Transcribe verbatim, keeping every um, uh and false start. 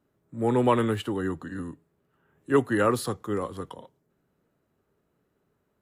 モノマネの人がよく言う。よくやる桜坂。